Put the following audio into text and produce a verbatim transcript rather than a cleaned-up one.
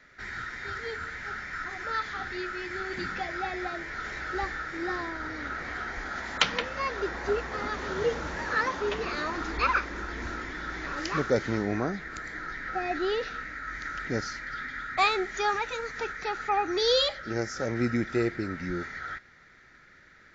ما حبيبي نورك لا لا لا لا Look at me, Uma. Daddy? Yes. And you're making a picture for me? Yes, I'm videotaping you.